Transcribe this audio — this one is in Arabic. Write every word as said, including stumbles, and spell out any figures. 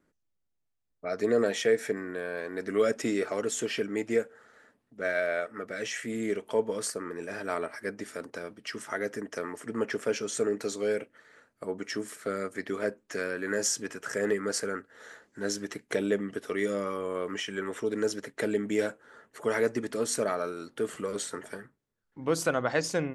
بعدين انا شايف ان ان دلوقتي حوار السوشيال ميديا بقى ما بقاش فيه رقابة اصلا من الاهل على الحاجات دي، فانت بتشوف حاجات انت المفروض ما تشوفهاش اصلا وانت صغير، او بتشوف آه، فيديوهات آه، لناس بتتخانق مثلا، ناس بتتكلم بطريقة مش اللي المفروض الناس بتتكلم بيها. فكل الحاجات دي بتأثر على الطفل اصلا، فاهم؟ بص انا بحس ان